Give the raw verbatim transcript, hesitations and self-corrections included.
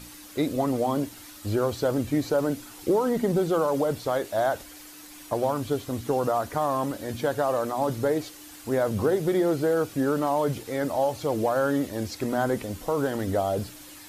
eight one one, zero seven two seven, or you can visit our website at alarm system store dot com and check out our knowledge base. We have great videos there for your knowledge, and also wiring and schematic and programming guides.